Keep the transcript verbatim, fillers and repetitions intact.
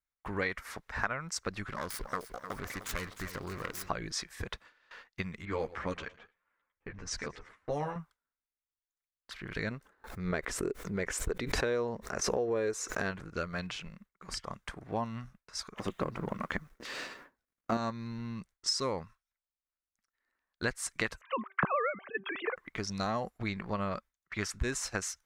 great for patterns, but you can also obviously change these delivers how you see fit in your project. Hit the scale to four. Let's read it again. Max the, max the detail as always, and the dimension goes down to one. This goes also down to one. Okay. Um. So let's get into here, because now we wanna, because this has